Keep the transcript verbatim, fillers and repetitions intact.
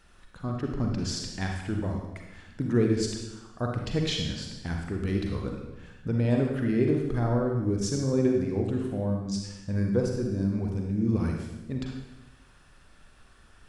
contrapuntist after Bach, the greatest architectonist after Beethoven, the man of creative power who assimilated the older forms and invested them with a new life.